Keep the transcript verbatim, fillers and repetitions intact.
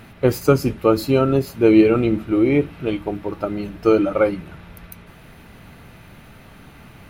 Estas situaciones debieron influir en el comportamiento de la reina.